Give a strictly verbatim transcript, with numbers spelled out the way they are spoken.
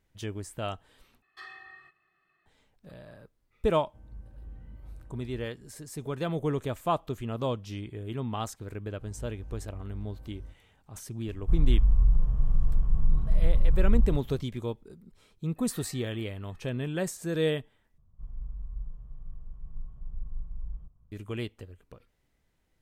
questa eh, però come dire, se, se guardiamo quello che ha fatto fino ad oggi eh, Elon Musk, verrebbe da pensare che poi saranno in molti a seguirlo, quindi è, è veramente molto atipico. In questo sì è alieno, cioè nell'essere, virgolette, perché poi